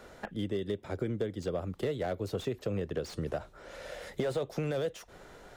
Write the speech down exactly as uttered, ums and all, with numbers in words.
이데일리 박은별 기자와 함께 야구 소식 정리해드렸습니다. 이어서 국내외 축구